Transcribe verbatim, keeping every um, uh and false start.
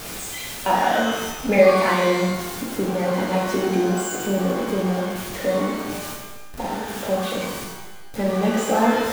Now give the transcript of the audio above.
uh, maritime, maritime activities in, in the current uh, culture. And the next slide.